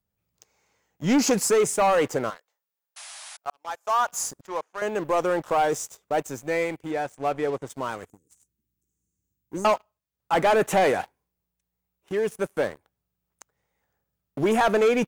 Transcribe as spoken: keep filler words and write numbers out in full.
You should say sorry tonight. Uh, my thoughts to a friend and brother in Christ. Writes his name, P S Love you, with a smiley face. Well, I got to tell you, here's the thing. We have an eighty